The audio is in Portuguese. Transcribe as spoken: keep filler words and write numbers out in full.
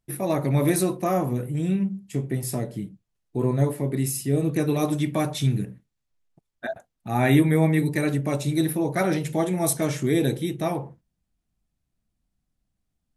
falar, cara. Uma vez eu tava em, deixa eu pensar aqui, Coronel Fabriciano, que é do lado de Ipatinga. Aí o meu amigo que era de Ipatinga, ele falou, cara, a gente pode ir numas cachoeiras aqui e tal.